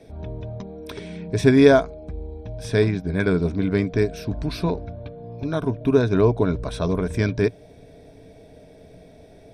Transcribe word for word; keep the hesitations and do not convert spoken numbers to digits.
Ese día, seis de enero de dos mil veinte, supuso una ruptura desde luego con el pasado reciente,